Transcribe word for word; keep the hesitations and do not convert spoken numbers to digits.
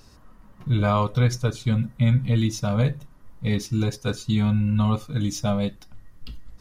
La otra estación en Elizabeth es la estación North Elizabeth.